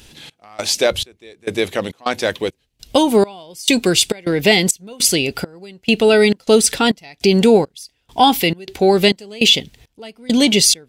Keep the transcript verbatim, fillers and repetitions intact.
uh, steps that, they, that they've come in contact with. Overall, super spreader events mostly occur when people are in close contact indoors, often with poor ventilation, like religious services.